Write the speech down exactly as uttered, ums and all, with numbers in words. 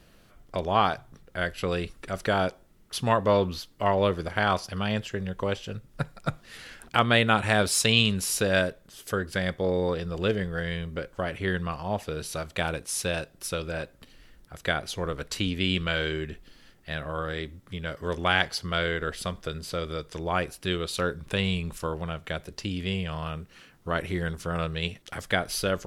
A lot, actually. I've got smart bulbs all over the house. Am I answering your question? I may not have scenes set, for example, in the living room, but right here in my office, I've got it set so that I've got sort of a T V mode and or a, you know, relax mode or something so that the lights do a certain thing for when I've got the T V on right here in front of me. I've got several